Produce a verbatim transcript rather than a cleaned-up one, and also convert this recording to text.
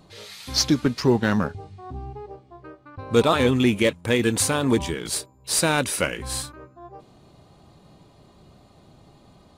Stupid programmer. But I only get paid in sandwiches. Sad face.